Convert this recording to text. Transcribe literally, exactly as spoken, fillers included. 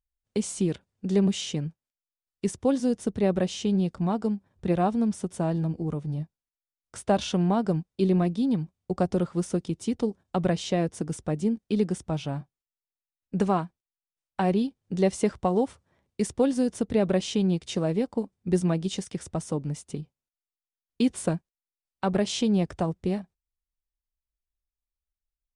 Эссир для мужчин. Используется при обращении к магам при равном социальном уровне. К старшим магам или магиням, у которых высокий титул, обращаются господин или госпожа. два. Ари для всех полов используется при обращении к человеку без магических способностей. Ица. Обращение к толпе.